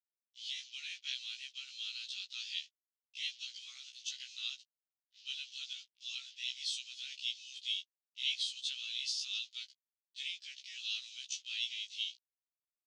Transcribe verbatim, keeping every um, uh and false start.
یہ بڑے پیمانے پر مانا جاتا ہے کہ بھگوان جگناتھ، بلبھدر اور دیوی سبھدرا کی مورتی ایک سو چوالیس سال تک تریکٹ کے غاروں میں چھپائی گئی تھی۔